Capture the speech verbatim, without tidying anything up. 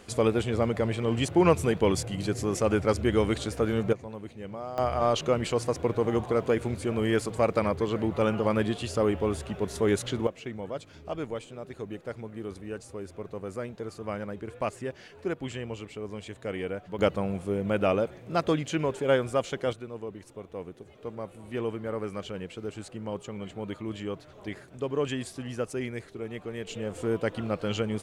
Ale też nie zamykamy się na ludzi z północnej Polski, gdzie co zasady tras biegowych czy stadionów biatlonowych nie ma, a Szkoła Mistrzostwa Sportowego, która tutaj funkcjonuje, jest otwarta na to, żeby utalentowane dzieci z całej Polski pod swoje skrzydła przyjmować, aby właśnie na tych obiektach mogli rozwijać swoje sportowe zainteresowania, najpierw pasje, które później może przerodzą się w karierę bogatą w medale. Na to liczymy, otwierając zawsze każdy nowy obiekt sportowy. To, to ma wielowymiarowe znaczenie. Przede wszystkim ma odciągnąć młodych ludzi od tych dobrodziejstw cywilizacyjnych, które niekoniecznie w takim natężeniu